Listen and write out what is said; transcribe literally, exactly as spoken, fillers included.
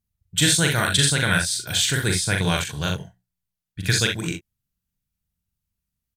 just like on just like on a, a strictly psychological level, because like we